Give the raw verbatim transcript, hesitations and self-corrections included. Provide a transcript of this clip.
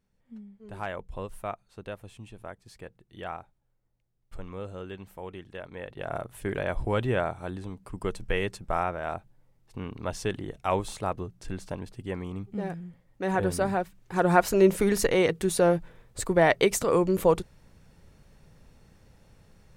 Mm. Det har jeg jo prøvet før, så derfor synes jeg faktisk, at jeg på en måde havde lidt en fordel der med, at jeg føler, at jeg hurtigere har ligesom kunne gå tilbage til bare at være sådan mig selv i afslappet tilstand, hvis det giver mening. Ja. Men har øhm. du så haft, har du haft sådan en følelse af, at du så skulle være ekstra åben for det?